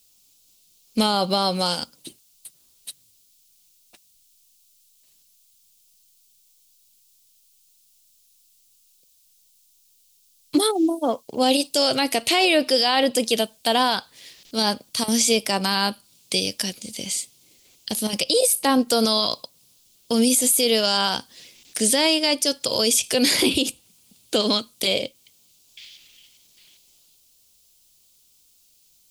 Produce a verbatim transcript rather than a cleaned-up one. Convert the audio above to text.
まあまあまあ。まあまあ、割となんか体力がある時だったら、まあ楽しいかなっていう感じです。あとなんかインスタントのお味噌汁は具材がちょっと美味しくないと思って。